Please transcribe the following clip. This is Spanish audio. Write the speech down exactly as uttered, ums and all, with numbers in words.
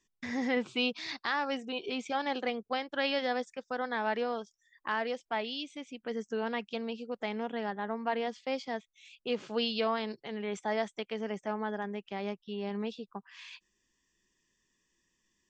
Sí, ah, pues vi- hicieron el reencuentro, ellos ya ves que fueron a varios, a varios países y pues estuvieron aquí en México, también nos regalaron varias fechas y fui yo en, en el Estadio Azteca, es el estadio más grande que hay aquí en México.